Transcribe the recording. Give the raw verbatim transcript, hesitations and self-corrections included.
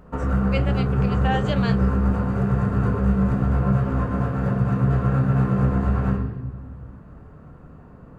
Cuéntame, ¿por qué me estabas llamando?